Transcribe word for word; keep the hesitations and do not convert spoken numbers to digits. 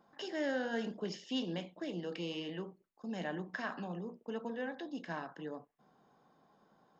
Che eh, in quel film è quello che Lu- com'era Luca, no, Lu- quello con Leonardo DiCaprio.